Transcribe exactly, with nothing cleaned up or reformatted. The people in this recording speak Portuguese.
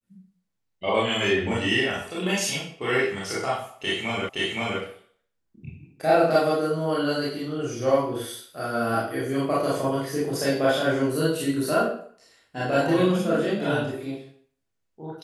Fala, meu amigo. Bom dia. Tudo bem, sim. Por aí, como é que você tá? O que que manda? O que que manda? Cara, eu tava dando uma olhada aqui nos jogos. Ah, eu vi uma plataforma que você consegue baixar jogos antigos, sabe? Aí bateu uma nostalgia grande Olha. aqui.